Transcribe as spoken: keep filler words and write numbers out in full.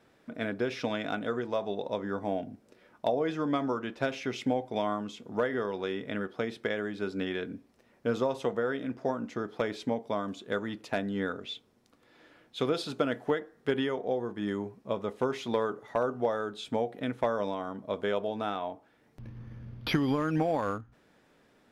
and additionally on every level of your home. Always remember to test your smoke alarms regularly and replace batteries as needed. It is also very important to replace smoke alarms every ten years. So this has been a quick video overview of the First Alert hardwired smoke and fire alarm available now. To learn more,